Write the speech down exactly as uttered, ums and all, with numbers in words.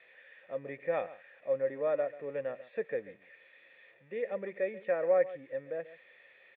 امریکا او نړیواله ټولنه څه کوي؟ دې امریکایي چارواکي امبس